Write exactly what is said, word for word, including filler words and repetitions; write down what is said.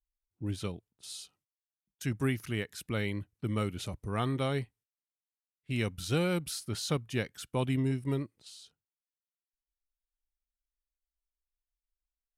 results. To briefly explain the modus operandi, he observes the subject's body movements,